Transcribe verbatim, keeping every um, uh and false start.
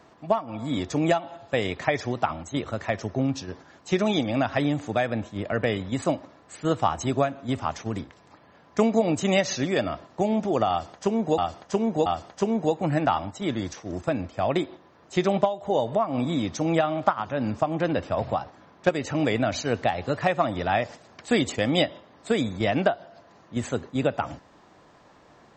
妄议中央，被开除党籍和开除公职，其中一名呢还因腐败问题而被移送司法机关依法处理。中共今年十月呢公布了中国啊中国啊中国共产党纪律处分条例，其中包括妄议中央大政方针的条款，这被称为呢是改革开放以来最全面、最严的一次一个党。